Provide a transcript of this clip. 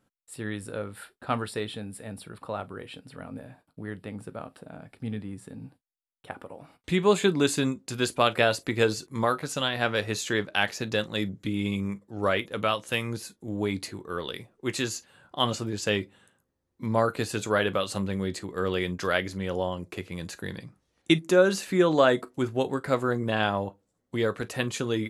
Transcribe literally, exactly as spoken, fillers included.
series of conversations and sort of collaborations around the weird things about uh, communities and capital. People should listen to this podcast because Marcus and I have a history of accidentally being right about things way too early, which is honestly to say Marcus is right about something way too early and drags me along kicking and screaming. It does feel like with what we're covering now, we are potentially